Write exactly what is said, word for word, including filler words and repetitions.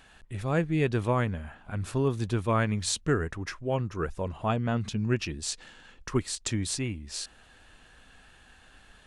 If I be a diviner, and full of the divining spirit which wandereth on high mountain ridges, twixt two seas,